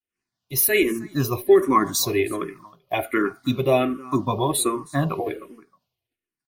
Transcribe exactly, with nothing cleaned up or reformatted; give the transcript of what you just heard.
Iseyin is the fourth largest city in Oyo, after Ibadan, Ogbomoso, and Oyo.